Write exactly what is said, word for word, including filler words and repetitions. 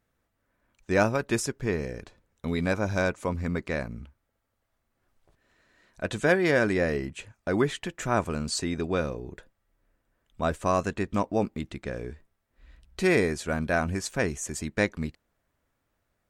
The other disappeared, and we never heard from him again. At a very early age, I wished to travel and see the world. My father did not want me to go. Tears ran down his face as he begged me.